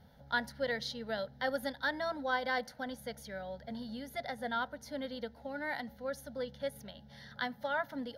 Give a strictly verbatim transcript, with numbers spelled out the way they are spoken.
On Twitter, she wrote, "I was an unknown wide-eyed twenty-six-year-old, and he used it as an opportunity to corner and forcibly kiss me. I'm far from the